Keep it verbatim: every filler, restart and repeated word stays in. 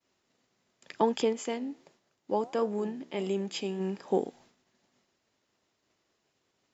Ong Keng Sen Walter Woon and Lim Cheng Hoe